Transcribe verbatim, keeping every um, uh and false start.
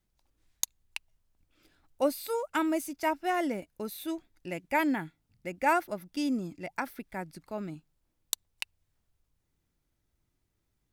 Osu amesitsatƒea le Osu le Ghana le Gulf of Guinea le Afrika dukɔ me.